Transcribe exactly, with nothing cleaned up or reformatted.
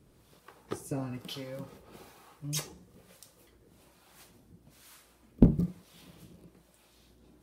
Sonicare. Mm.